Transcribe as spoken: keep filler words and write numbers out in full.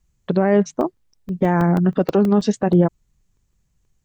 todo esto, ya nosotros nos estaríamos